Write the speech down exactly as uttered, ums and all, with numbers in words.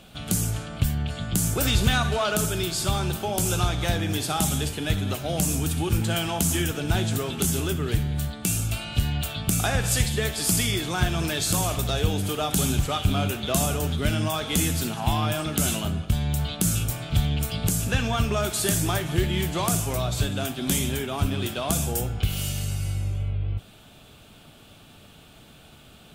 With his mouth wide open, he signed the form. Then I gave him his half and disconnected the horn, which wouldn't turn off due to the nature of the delivery. I had six decks of steers laying on their side, but they all stood up when the truck motor died, all grinning like idiots and high on adrenaline. Then one bloke said, "Mate, who do you drive for?" I said, "Don't you mean who'd I nearly die for?"